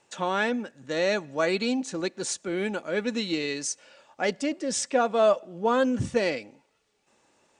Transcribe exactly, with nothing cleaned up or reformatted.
time there waiting to lick the spoon over the years, I did discover one thing.